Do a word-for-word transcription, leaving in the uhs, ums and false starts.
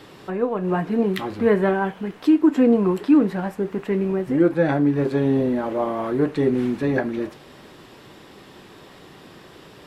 यो भन्नुभएको थियो नि दुई हजार आठमा के को ट्रेनिङ हो के हुन्छ खासमा त्यो ट्रेनिङमा चाहिँ यो चाहिँ हामीले चाहिँ अब यो ट्रेनिङ चाहिँ हामीले